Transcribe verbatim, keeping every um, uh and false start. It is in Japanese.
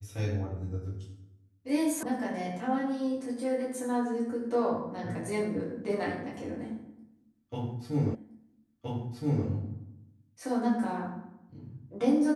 最後まで寝たとき。で、なんかね、たまに途中でつまずくと、なんか全部出ないんだけどね。あ、そうなのあ、そうなのそう、なんか、連続